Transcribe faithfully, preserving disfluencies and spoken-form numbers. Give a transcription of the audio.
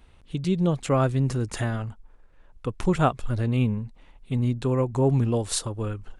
He did not drive into the town, but put up at an inn in the Dorogomilov suburb